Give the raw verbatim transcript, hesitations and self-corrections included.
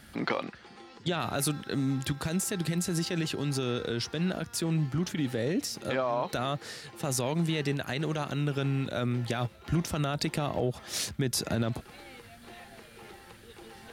kann. Ja, also ähm, du kannst ja, du kennst ja sicherlich unsere äh, Spendenaktion Blut für die Welt. Ähm, ja. Da versorgen wir den ein oder anderen ähm, ja, Blutfanatiker auch mit einer